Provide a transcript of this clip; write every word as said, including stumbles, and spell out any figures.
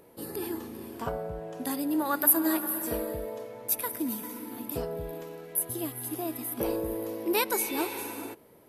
いてよ。だ誰にも渡さない。近くにおいで。月が綺麗ですね。デートしよう。